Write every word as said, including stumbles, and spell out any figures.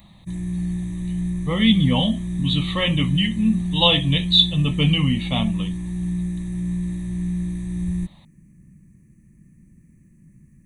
Varignon was a friend of Newton, Leibniz and the Bernoulli family.